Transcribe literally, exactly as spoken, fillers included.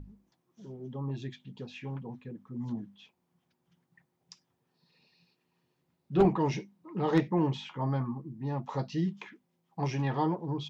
euh, dans mes explications dans quelques minutes. Donc, en, la réponse quand même bien pratique, en général, on